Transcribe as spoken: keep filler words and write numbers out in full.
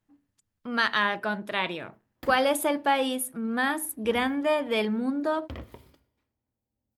Ma- al contrario. ¿Cuál es el país más grande del mundo?